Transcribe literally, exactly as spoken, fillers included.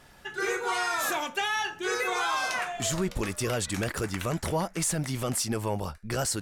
Chantal, jouez pour les tirages du mercredi vingt-trois et samedi vingt-six novembre grâce au